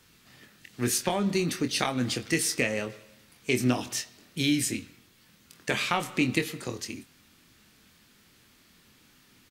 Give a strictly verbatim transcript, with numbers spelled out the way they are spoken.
Responding to a challenge of this scale is not easy. There have been difficulties.